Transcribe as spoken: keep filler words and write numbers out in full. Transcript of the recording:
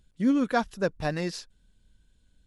You look after the pennies.